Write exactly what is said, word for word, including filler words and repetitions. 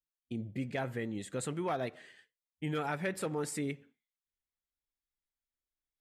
in bigger venues? Because some people are like, you know, I've heard someone say,